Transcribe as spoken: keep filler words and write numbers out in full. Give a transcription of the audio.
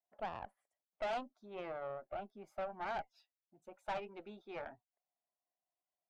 Podcast. Thank you. Thank you so much. It's exciting to be here.